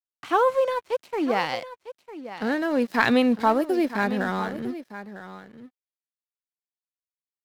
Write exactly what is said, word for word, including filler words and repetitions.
How have we not picked her yet? How have we not picked her yet? I don't know. We've had, I mean, probably because we've had her on. Probably because we've had her on.